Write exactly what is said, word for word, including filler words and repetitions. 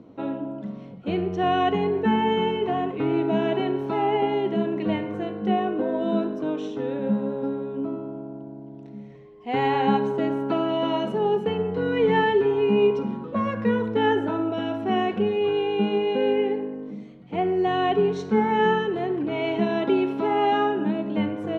Hinter den Wäldern, über den Feldern glänzet der Mond so schön. Herbst ist da, so singt euer Lied, mag auch der Sommer vergehen. Heller die Sterne, näher die Ferne, glänzet